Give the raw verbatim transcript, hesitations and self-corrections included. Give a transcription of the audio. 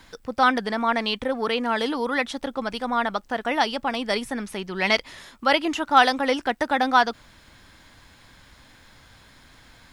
புத்தாண்டு தினமான நேற்று ஒரே நாளில் ஒரு லட்சத்திற்கும் அதிகமான பக்தர்கள் ஐயப்பனை தரிசனம் செய்துள்ளனர். வருகின்ற காலங்களில் கட்டுக்கடங்காத